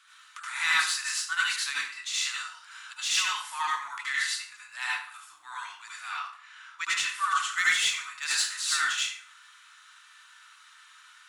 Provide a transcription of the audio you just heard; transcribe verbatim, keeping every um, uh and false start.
Perhaps this unexpected chill, a chill far more piercing than that of the world without, which at first grips you and disconcerts you.